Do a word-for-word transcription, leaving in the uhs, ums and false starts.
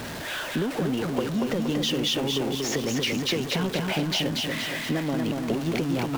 如果你唯一的应税收入是领取最高的 pension， 那么你不一定要把